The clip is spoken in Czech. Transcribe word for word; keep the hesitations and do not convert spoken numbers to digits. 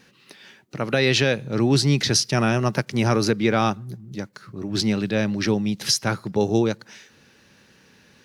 Pravda je, že různí křesťané, ona ta kniha rozebírá, jak různě lidé můžou mít vztah k Bohu, jak